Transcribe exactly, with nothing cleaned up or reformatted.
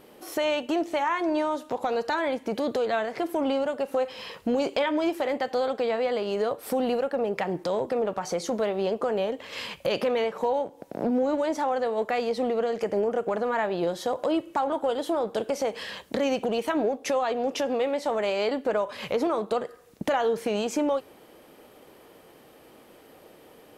Hace quince años, pues cuando estaba en el instituto, y la verdad es que fue un libro que fue muy, era muy diferente a todo lo que yo había leído. Fue un libro que me encantó, que me lo pasé súper bien con él, eh, que me dejó muy buen sabor de boca, y es un libro del que tengo un recuerdo maravilloso. Hoy Paulo Coelho es un autor que se ridiculiza mucho, hay muchos memes sobre él, pero es un autor traducidísimo.